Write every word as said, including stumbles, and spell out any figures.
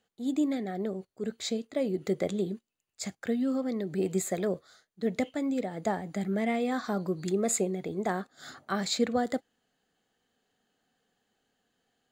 ಈ ದಿನ ನಾನು ಕುರುಕ್ಷೇತ್ರ ಯುದ್ಧದಲ್ಲಿ ಚಕ್ರವ್ಯೂಹವನ್ನು ಭೇದಿಸಲು ದೊಡ್ಡಪ್ಪಂದಿರಾದ ಧರ್ಮರಾಯ ಹಾಗೂ ಭೀಮಸೇನರಿಂದ ಆಶೀರ್ವಾದ